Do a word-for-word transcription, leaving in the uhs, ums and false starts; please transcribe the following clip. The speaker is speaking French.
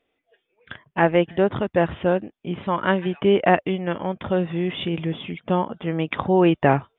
Avec d'autres personnes, ils sont invités à une entrevue chez le sultan du micro-État.